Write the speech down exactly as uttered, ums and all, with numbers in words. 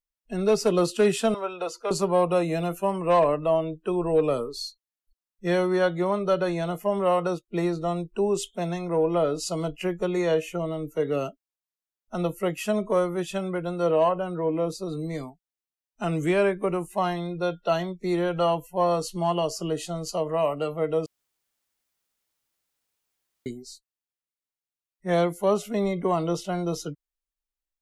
In this illustration, we'll discuss about a uniform rod on two rollers. Here we are given that a uniform rod is placed on two spinning rollers symmetrically as shown in figure, and the friction coefficient between the rod and rollers is mu, and we are equal to find the time period of uh, small oscillations of rod if it is. Here first we need to understand the situation.